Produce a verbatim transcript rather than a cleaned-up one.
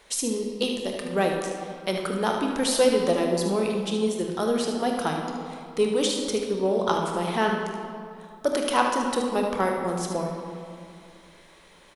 seen an ape that could write, and could not be persuaded that I was more ingenious than others of my kind, they wished to take the roll out of my hand. But the captain took my part once more.